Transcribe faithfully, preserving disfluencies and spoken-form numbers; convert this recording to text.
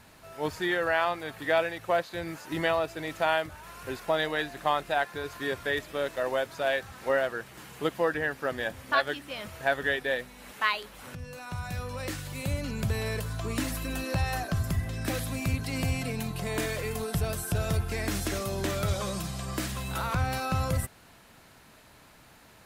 We'll see you around. If you got any questions, email us anytime. There's plenty of ways to contact us via Facebook, our website, wherever. Look forward to hearing from you. Talk have to a, you soon. Have a great day. Bye.